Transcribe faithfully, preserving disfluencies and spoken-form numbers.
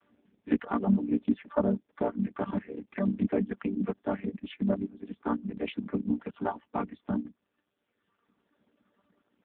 एक आला मुल्ले की सिफारतकार ने कहा है कि अमेरिका यकीन रखता है कि शिमाली वज़ीरिस्तान में दहशतगर्दों के खिलाफ पाकिस्तान